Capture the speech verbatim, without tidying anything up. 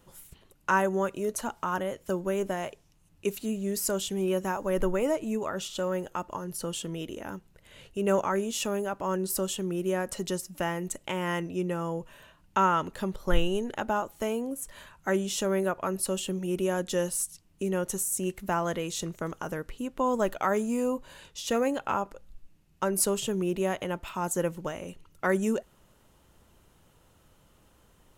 I want you to audit the way that, if you use social media that way, the way that you are showing up on social media. You know, are you showing up on social media to just vent and, you know, um, complain about things? Are you showing up on social media just, you know, to seek validation from other people? Like, are you showing up on social media in a positive way? Are you